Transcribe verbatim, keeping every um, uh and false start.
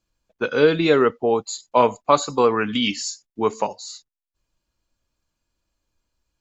The earlier reports of possible release were false.